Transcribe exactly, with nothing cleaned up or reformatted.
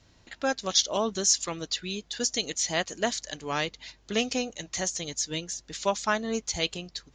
Egbert watched all this from the tree, twisting its head left and right, blinking and testing its wings, before finally taking to